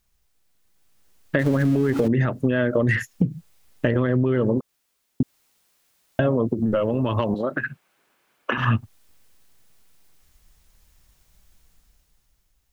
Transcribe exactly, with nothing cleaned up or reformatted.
hai không hai không còn đi học nha, còn hai không hai không là vẫn mà cuộc đời vẫn màu hồng quá.